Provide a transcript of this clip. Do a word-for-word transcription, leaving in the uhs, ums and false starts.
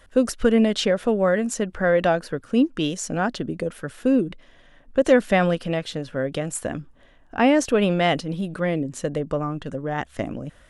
Fuchs put in a cheerful word and said prairie dogs were clean beasts and ought to be good for food, but their family connections were against them. I asked what he meant, and he grinned and said they belonged to the rat family.